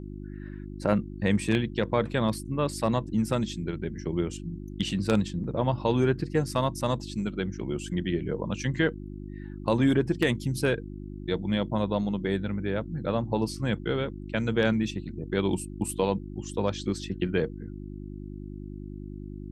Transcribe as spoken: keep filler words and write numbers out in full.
Sen hemşirelik yaparken aslında sanat insan içindir demiş oluyorsun. İş insan içindir. Ama halı üretirken sanat sanat içindir demiş oluyorsun gibi geliyor bana. Çünkü halı üretirken kimse ya bunu yapan adam bunu beğenir mi diye yapmıyor. Adam halısını yapıyor ve kendi beğendiği şekilde yapıyor. Ya da ustala, ustalaştığı şekilde yapıyor.